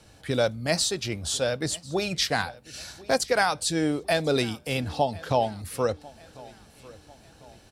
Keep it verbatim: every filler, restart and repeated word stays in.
popular messaging service WeChat. Let's get out to Emily in Hong Kong for a